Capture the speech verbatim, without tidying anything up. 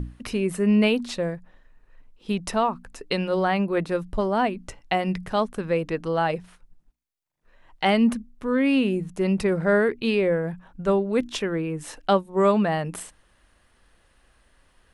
qualities in nature. He talked in the language of polite and cultivated life, and breathed into her ear the witcheries of romance.